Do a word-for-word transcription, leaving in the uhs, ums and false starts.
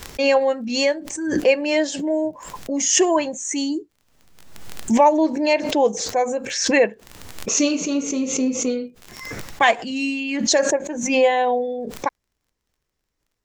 é um ambiente, é mesmo o show em si, vale o dinheiro todo, estás a perceber? Sim, sim, sim, sim, sim. Pá, e o Chester fazia um... Pá,